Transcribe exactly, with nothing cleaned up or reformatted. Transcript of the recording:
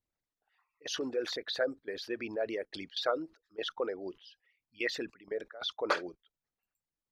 És un dels exemples de binari eclipsant més coneguts, i és el primer cas conegut.